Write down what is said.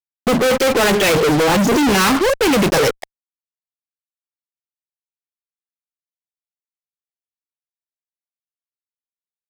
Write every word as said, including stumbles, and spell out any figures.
দুপুরটা করা ট্রাই করবো, আর যদি না হয় তাহলে বিকালে।